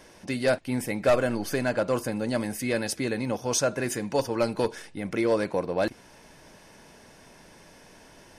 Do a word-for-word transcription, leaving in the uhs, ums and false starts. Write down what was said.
quince en Cabra, en Lucena, catorce en Doña Mencía, en Espiel, en Hinojosa, trece en Pozo Blanco y en Priego de Córdoba.